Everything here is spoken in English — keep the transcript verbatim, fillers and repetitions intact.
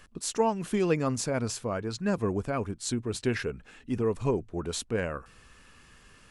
But strong feeling unsatisfied is never without its superstition, either of hope or despair.